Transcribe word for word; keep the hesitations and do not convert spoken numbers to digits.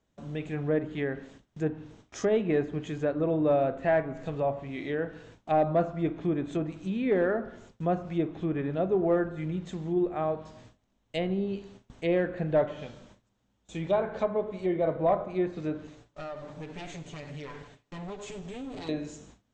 make it in red here. The tragus, which is that little uh, tag that comes off of your ear, uh, must be occluded. So the ear must be occluded. In other words, you need to rule out any air conduction. So you got to cover up the ear. You got to block the ear so that um, the patient can't hear. And what you do is